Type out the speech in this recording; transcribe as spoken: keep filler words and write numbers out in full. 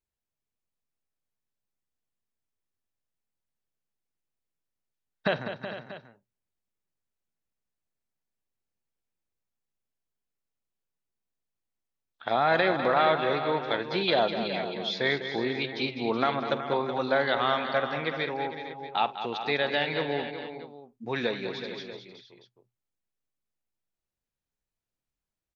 हाँ, अरे बड़ा जो है कि वो फर्जी आदमी है, उससे कोई भी चीज बोलना मतलब तो वो बोल रहा है कि हाँ हम कर देंगे, फिर वो आप सोचते ही रह जाएंगे, वो भूल जाइए उस चीज को।